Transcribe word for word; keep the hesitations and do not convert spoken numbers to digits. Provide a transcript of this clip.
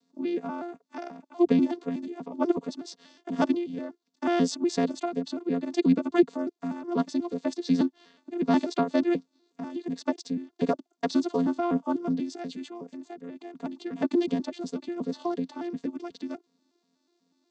we are uh, hoping and praying you have a wonderful Christmas and a Happy New Year. As we said at the start of the episode, we are going to take a wee bit of a break for uh, relaxing over the festive season. We're going to be back at the start of February. Uh, you can expect to pick up episodes of Holy Half Hour on Mondays as usual in February. Again, Connie Kieran, how can they get in touch with us though, Kieran, over this holiday time if they would like to do that?